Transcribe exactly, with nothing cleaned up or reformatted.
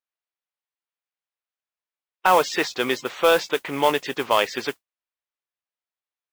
Our system is the first that can monitor devices